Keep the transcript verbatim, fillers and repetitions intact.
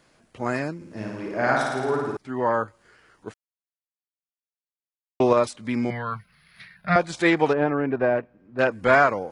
plan, and we ask, Lord, that through our us to be more uh, just able to enter into that that battle